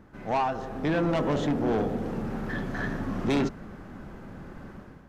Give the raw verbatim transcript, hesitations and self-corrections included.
was Hiranyakashipu, the